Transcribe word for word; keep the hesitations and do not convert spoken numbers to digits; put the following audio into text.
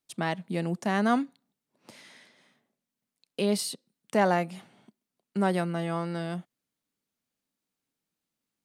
és már jön utánam. És tényleg nagyon-nagyon